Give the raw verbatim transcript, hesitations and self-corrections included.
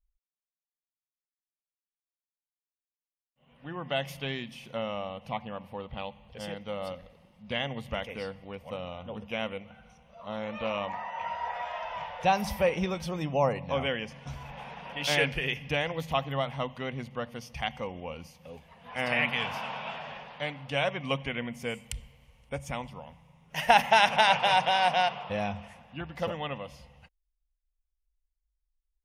We were backstage uh, talking right before the panel, and uh, Dan was back there with uh, with Gavin, and um, Dan's face, he looks really worried now. Oh, there he is. He should and be. Dan was talking about how good his breakfast taco was. Oh, and, tacos. And Gavin looked at him and said, "That sounds wrong." Yeah. You're becoming so. one of us.